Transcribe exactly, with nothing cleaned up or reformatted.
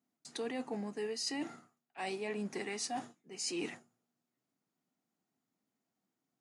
historia como debe ser, a ella le interesa decir.